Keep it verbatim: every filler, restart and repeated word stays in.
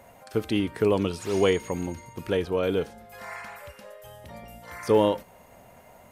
fifty kilometers away from the place where I live. So